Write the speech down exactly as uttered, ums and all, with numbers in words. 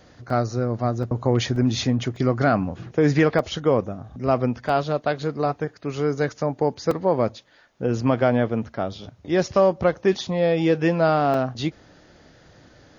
Kazy o wadze około siedemdziesiąt kilogramów. To jest wielka przygoda dla wędkarzy, a także dla tych, którzy zechcą poobserwować zmagania wędkarzy. Jest to praktycznie jedyna dzika